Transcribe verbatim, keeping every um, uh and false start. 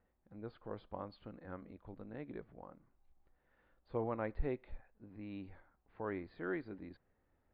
and this corresponds to an m equal to negative one. So when I take the Fourier series of these,